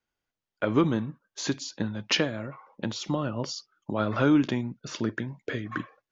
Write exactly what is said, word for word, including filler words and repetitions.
A woman sits in a chair and smiles while holding a sleeping baby.